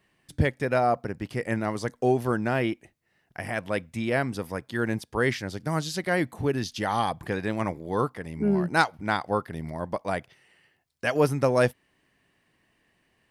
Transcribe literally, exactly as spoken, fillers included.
picked it up, and it became, and I was like, overnight, I had like D Ms of like, you're an inspiration. I was like, no, it's just a guy who quit his job because I didn't want to work anymore. Mm. Not not work anymore, but like that wasn't the life.